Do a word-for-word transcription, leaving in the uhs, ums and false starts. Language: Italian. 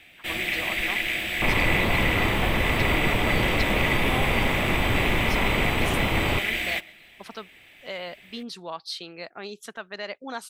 ogni giorno. Ho fatto eh, binge watching, ho iniziato a vedere una